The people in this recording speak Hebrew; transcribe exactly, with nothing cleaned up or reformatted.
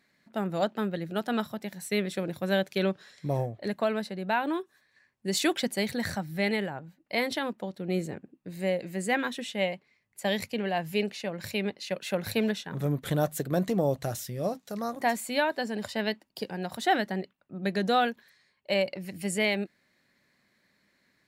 פעם ועוד פעם, ולבנות המערכות יחסים, ושוב, אני חוזרת כאילו, לכל מה שדיברנו, זה שוק שצריך לכוון אליו, אין שם אופורטוניזם, ו- וזה משהו שצריך כאילו להבין כשהולכים, שהולכים לשם. ומבחינת סגמנטים או תעשיות, אמרת? תעשיות, אז אני חושבת, אני לא חושבת, אני, בגדול, ו- וזה